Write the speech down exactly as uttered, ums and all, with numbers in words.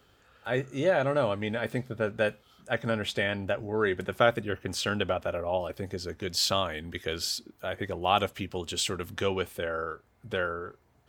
I yeah, I don't know. I mean, I think that, that that I can understand that worry, but the fact that you're concerned about that at all, I think, is a good sign, because I think a lot of people just sort of go with their their